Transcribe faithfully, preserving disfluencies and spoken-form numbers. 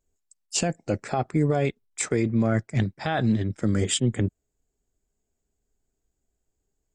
Check the copyright, trademark, and patent information contained